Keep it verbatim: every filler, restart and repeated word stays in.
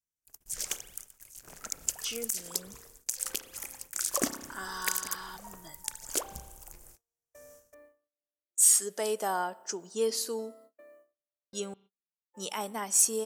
之名。阿们。慈悲的主耶稣，因你爱那些